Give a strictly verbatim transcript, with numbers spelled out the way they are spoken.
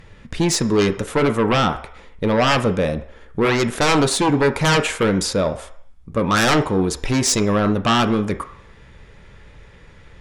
peaceably at the foot of a rock, in a lava bed, where he had found a suitable couch for himself. But my uncle was pacing around the bottom of the